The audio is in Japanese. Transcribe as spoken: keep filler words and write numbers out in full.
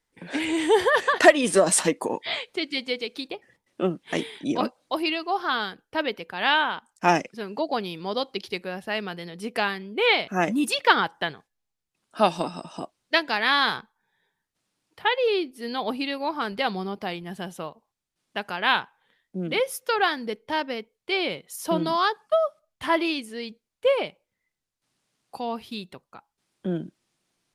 タリーズは最高。ちょちょちょちょ聞いて。うん、はい、いいよ。お、お昼ご飯食べてから、はい。その午後に戻ってきてくださいまでの時間で、はい、にじかんあったの。はははは。だから、タリーズのお昼ご飯では物足りなさそう。だから、うん、レストランで食べて、その後、うん、タリーズ行って、コーヒーとか。うん。